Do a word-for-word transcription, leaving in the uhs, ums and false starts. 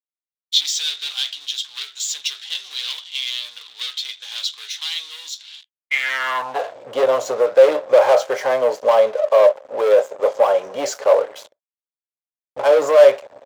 She said that I can just rip the center pinwheel and rotate the half square triangles and get them so that they, the half square triangles lined up with the flying geese colors. I was like,